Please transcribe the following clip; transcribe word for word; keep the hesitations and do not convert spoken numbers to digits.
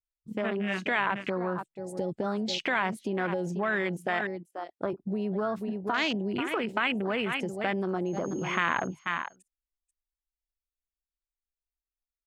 feeling strapped or we're still feeling stressed, you know, those words that like we will find, we easily find ways to spend the money that we have.